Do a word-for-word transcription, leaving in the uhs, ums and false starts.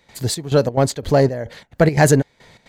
the superstar that wants to play there, but he has an